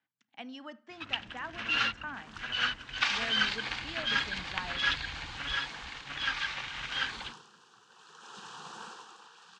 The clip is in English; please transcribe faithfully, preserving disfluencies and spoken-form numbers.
And you would think that that would be a time where you would feel this anxiety.